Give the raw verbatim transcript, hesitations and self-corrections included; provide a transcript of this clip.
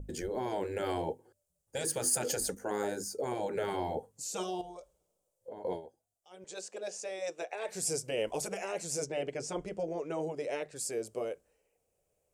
Did you? Oh, no. This was such a surprise. Oh, no. So... Oh. I'm just going to say the actress's name. I'll say the actress's name because some people won't know who the actress is, but